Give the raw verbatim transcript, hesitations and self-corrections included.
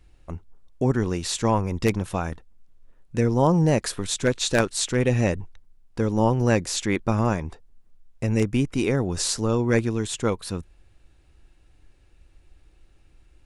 orderly, strong, and dignified. Their long necks were stretched out straight ahead, their long legs straight behind, and they beat the air with slow, regular strokes of